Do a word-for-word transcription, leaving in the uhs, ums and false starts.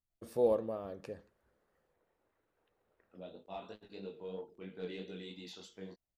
in forma anche. Vabbè, a parte che dopo quel periodo lì di sospensione